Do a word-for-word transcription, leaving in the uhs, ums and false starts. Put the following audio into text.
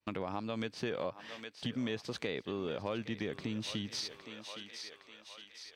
Og det var ham, der var med til at give dem mesterskabet, holde de der clean sheets.